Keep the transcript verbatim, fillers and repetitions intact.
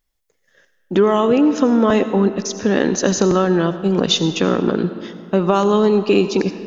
Drawing from my own experience as a learner of English and German, I value engaging